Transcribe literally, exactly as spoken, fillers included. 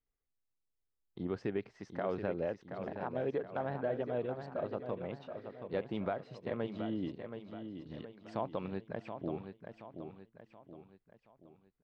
E você vê que esses carros elétricos, né, a maioria, na verdade, a maioria dos carros atualmente já tem vários sistemas de, de- que são autônomos, né? Tipo,